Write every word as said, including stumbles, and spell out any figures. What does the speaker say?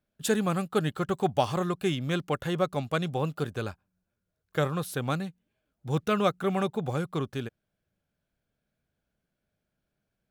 କର୍ମଚାରୀମାନଙ୍କ ନିକଟକୁ ବାହାର ଲୋକେ ଇମେଲ୍ ପଠାଇବା କମ୍ପାନୀ ବନ୍ଦ କରିଦେଲା, କାରଣ ସେମାନେ ଭୂତାଣୁ ଆକ୍ରମଣକୁ ଭୟ କରୁଥିଲେ।